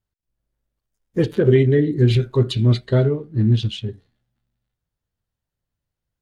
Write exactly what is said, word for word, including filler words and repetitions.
Este Riley es el coche más caro en esa serie.